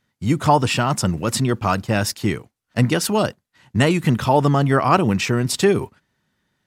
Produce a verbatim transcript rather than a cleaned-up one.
You call the shots on what's in your podcast queue. And guess what? Now you can call them on your auto insurance too.